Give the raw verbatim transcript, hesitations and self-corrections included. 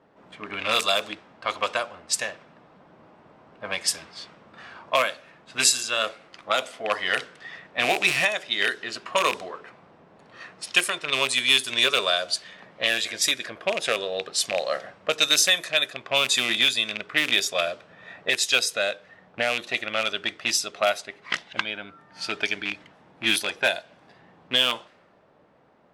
So we're doing another lab, we talk about that one instead. That makes sense. All right, so this is uh, lab four here. And what we have here is a proto board. It's different than the ones you've used in the other labs. And as you can see, the components are a little bit smaller. But they're the same kind of components you were using in the previous lab. It's just that now we've taken them out of their big pieces of plastic and made them so that they can be used like that. Now,